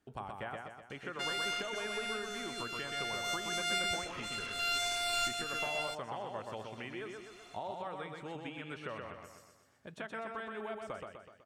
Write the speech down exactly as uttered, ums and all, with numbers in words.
Podcast. Make sure to rate the show and leave a review for a chance to win a free Missing the Point t-shirt. Be sure to follow us on all of our social medias. All of our links will be in the show notes. And check out our brand new website,